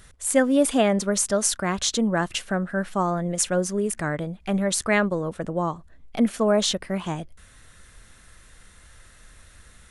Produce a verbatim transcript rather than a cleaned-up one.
Sylvia's hands were still scratched and roughed from her fall in Miss Rosalie's garden and her scramble over the wall, and Flora shook her head.